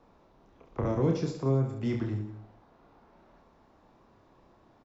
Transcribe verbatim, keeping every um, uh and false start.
пророчества в библии